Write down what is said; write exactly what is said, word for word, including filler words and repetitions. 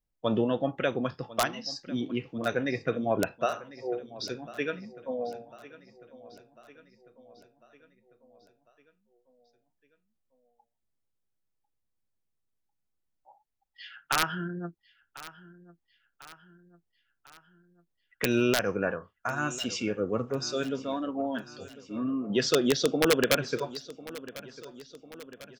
cuando uno compra como estos panes y, y es como una carne que está como aplastada, o no sé cómo explicarlo, como... Ah, claro, claro. Ah, sí, sí, recuerdo eso haberlo probado en algún momento. Mm, y eso, y eso cómo lo prepara ese combo.